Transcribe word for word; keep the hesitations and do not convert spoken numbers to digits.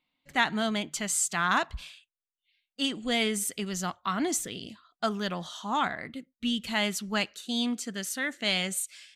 that moment to stop, it was, it was honestly a little hard, because what came to the surface